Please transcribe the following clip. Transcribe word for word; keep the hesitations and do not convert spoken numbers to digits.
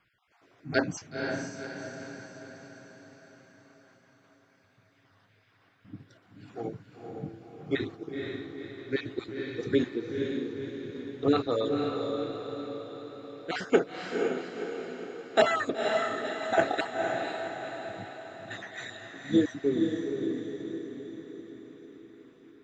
अच्छा। हाँ, बिल्कुल, बिल्कुल, बिल्कुल, बिल्कुल। हाँ, हाँ। बिल्कुल।